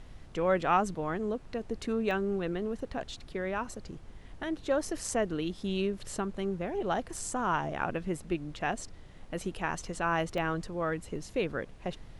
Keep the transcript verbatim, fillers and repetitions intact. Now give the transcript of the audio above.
George Osborne looked at the two young women with a touched curiosity, and Joseph Sedley heaved something very like a sigh out of his big chest as he cast his eyes down towards his favourite Hessian.